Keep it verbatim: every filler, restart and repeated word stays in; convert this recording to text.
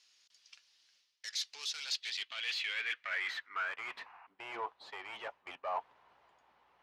Expuso en las principales ciudades del país: Madrid, Vigo, Sevilla, Bilbao.